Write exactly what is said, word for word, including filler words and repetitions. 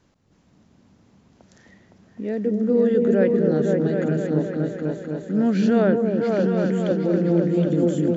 Я люблю играть в наш Майкрософт, но жаль, что мы с тобой не увидимся.